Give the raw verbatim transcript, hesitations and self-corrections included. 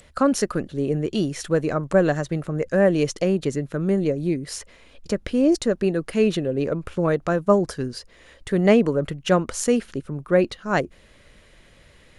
Consequently, in the East, where the umbrella has been from the earliest ages in familiar use, it appears to have been occasionally employed by vaulters, to enable them to jump safely from great height.